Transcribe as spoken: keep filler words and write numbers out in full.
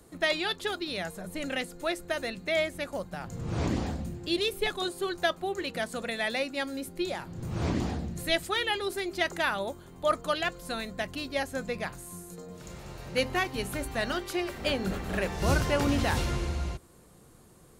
treinta y ocho días sin respuesta del T S J. Inicia consulta pública sobre la ley de amnistía. Se fue la luz en Chacao por colapso en taquillas de gas. Detalles esta noche en Reporte Unidad.